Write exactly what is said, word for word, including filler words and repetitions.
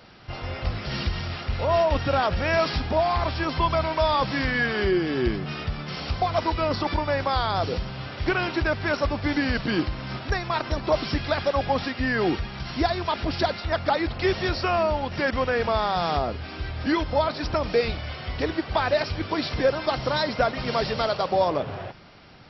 Outra vez, Borges, número nove. Bola do Ganso pro Neymar. Grande defesa do Felipe. Neymar tentou a bicicleta, não conseguiu. E aí uma puxadinha caído. Que visão teve o Neymar. E o Borges também, que ele me parece que ficou esperando atrás da linha imaginária da bola.